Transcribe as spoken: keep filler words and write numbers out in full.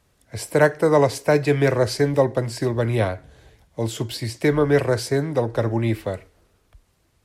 Es tracta de l'estatge més recent del Pennsilvanià, el subsistema més recent del Carbonífer.